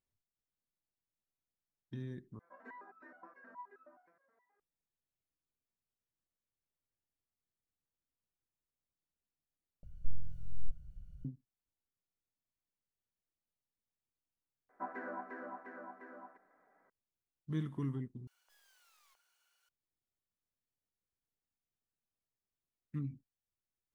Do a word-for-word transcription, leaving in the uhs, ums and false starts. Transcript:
कि बिल्कुल बिल्कुल। हम्म।